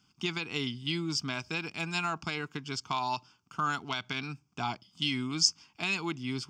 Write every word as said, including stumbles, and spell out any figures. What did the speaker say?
give it a use method, and then our player could just call current weapon dot use, and it would use